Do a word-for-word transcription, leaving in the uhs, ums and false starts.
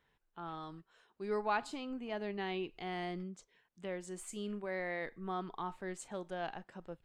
Um, we were watching the other night, and there's a scene where Mom offers Hilda a cup of